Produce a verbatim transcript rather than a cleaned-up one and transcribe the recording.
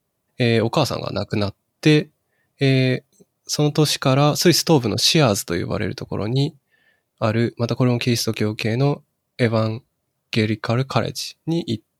えー、お母さんが亡くなって、えー、その年からスイス東部のシアーズと呼ばれるところにある、またこれもキリスト教系のエヴァンゲリカルカレッジに行っ